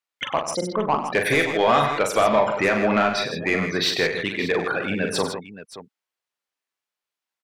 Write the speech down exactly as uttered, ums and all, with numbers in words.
trotzdem gewonnen. Der Februar, das war aber auch der Monat, in dem sich der Krieg in der Ukraine zum